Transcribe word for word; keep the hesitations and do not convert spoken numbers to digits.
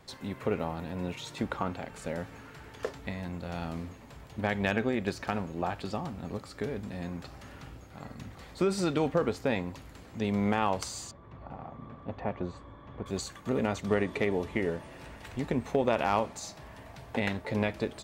You put it on and there's just two contacts there, and um, magnetically it just kind of latches on. It looks good. And um, so this is a dual purpose thing. The mouse um, attaches with this really nice braided cable here. You can pull that out and connect it